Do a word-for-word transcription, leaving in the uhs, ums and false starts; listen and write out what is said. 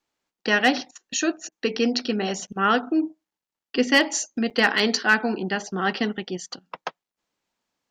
Der Rechtsschutz beginnt gemäß Markengesetz mit der Eintragung in das Markenregister.